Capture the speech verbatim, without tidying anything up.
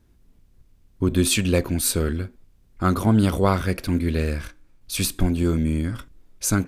Au-dessus de la console, un grand miroir rectangulaire, suspendu au mur,